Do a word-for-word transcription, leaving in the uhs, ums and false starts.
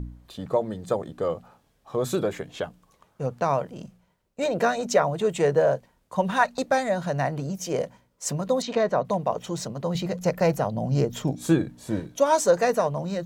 提供民众一个合适的选项。有道理，因为你刚刚一讲，我就觉得恐怕一般人很难理解。什么东西该找动保处，什么东西该该找农业处，是是抓蛇该找农业